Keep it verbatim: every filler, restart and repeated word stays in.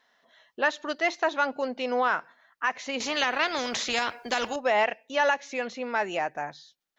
Les protestes van continuar, exigint la renúncia del govern i eleccions immediates.